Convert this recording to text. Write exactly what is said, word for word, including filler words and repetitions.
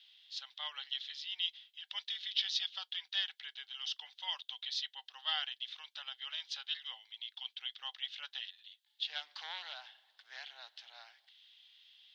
San Paolo agli Efesini, il pontefice si è fatto interprete dello sconforto che si può provare di fronte alla violenza degli uomini contro i propri fratelli. C'è ancora guerra tra